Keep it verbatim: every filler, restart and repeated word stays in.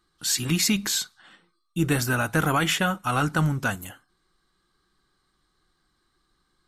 silícics i des de la terra baixa a l'alta muntanya.